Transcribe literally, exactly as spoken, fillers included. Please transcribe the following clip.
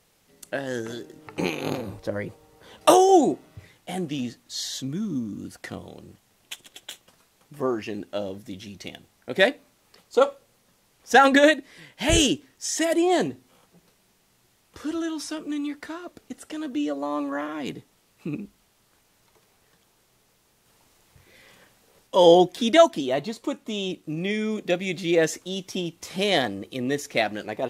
Uh, sorry. Oh! And the smooth cone version of the G ten. Okay? So, sound good? Hey, set in. Put a little something in your cup. It's going to be a long ride. Okie dokie. I just put the new W G S E T ten in this cabinet, and I got